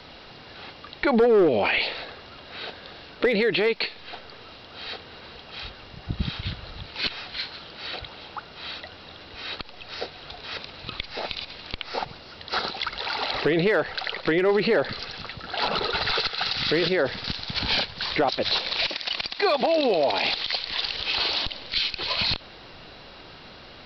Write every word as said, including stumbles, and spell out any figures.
Good boy. Bring it here, Jake. Bring it here. Bring it over here. Bring it here. Drop it. Good boy.